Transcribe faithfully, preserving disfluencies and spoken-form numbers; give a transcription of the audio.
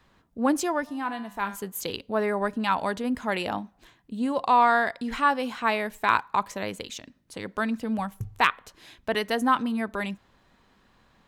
Once you're working out in a fasted state, whether you're working out or doing cardio, you are you have a higher fat oxidation. So you're burning through more fat, but it does not mean you're burning